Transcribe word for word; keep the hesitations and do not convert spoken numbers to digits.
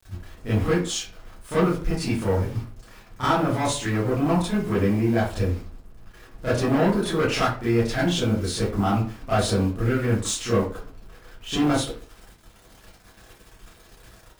in which, full of pity for him, Anne of Austria would not have willingly left him. But in order to attract the attention of the sick man by some brilliant stroke, she must